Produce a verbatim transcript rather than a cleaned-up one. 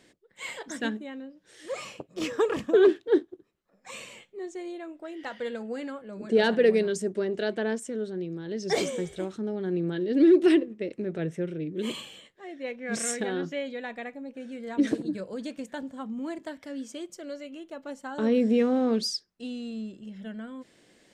Ancianos. ¡Qué horror! No se dieron cuenta, pero lo bueno... Lo bueno Tía, o sea, pero lo bueno. que no se pueden tratar así a los animales. Es que estáis trabajando con animales, me parece, me parece horrible. Ay, tía, qué horror. O sea... Yo no sé, yo la cara que me creí, yo ya y yo, oye, que están todas muertas, ¿qué habéis hecho? No sé qué, ¿qué ha pasado? Ay, Dios. Y, y dijeron, no...